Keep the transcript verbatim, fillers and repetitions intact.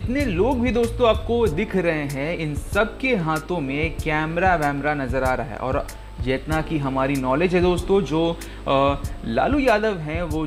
इतने लोग भी दोस्तों आपको दिख रहे हैं, इन सब के हाथों में कैमरा वैमरा नज़र आ रहा है। और जितना कि हमारी नॉलेज है दोस्तों, जो आ, लालू यादव हैं वो